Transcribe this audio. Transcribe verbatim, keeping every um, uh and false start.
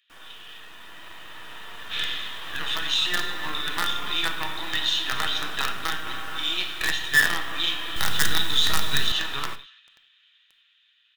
Los fariseos, como los demás judíos, no comen sin lavarse el pan y estrenaron bien a Fernando Sartre diciendo